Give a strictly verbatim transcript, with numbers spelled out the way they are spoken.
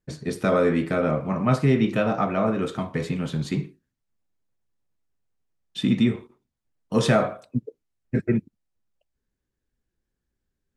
Estaba dedicada, bueno, más que dedicada, hablaba de los campesinos en sí. Sí, tío. O sea,